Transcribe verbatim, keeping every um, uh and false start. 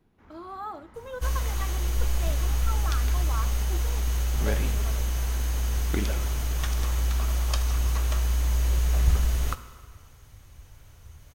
เออกูไม่รู้จะทำยังไงมันรู้สึกเจ๊ก็ไม่เข้าร้านก็วะกูก็ very we love